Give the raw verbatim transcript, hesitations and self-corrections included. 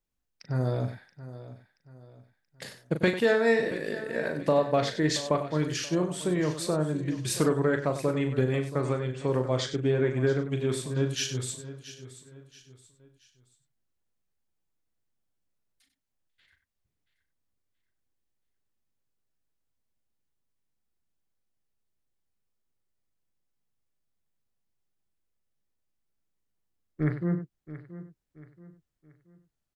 Ha. E peki yani, e, yani daha başka iş bakmayı düşünüyor musun, yoksa hani bir, bir süre buraya katlanayım, deneyim kazanayım, sonra başka bir yere giderim mi diyorsun, ne düşünüyorsun? Hı hı, hı hı, hı hı, hı hı.